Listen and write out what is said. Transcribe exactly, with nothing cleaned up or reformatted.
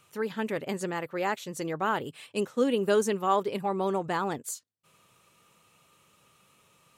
three hundred enzymatic reactions in your body, including those involved in hormonal balance.